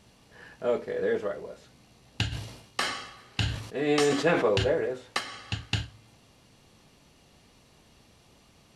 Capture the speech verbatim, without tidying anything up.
Okay, there's where I was. And tempo, there it is.